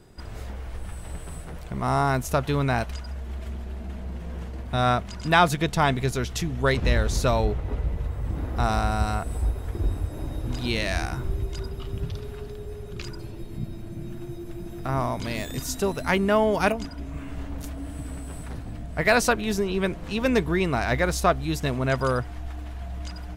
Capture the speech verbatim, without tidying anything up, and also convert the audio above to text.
Come on, stop doing that. Uh, now's a good time because there's two right there, so... Uh... Yeah. Oh, man. It's still... Th I know, I don't... I gotta stop using even even the green light. I gotta stop using it whenever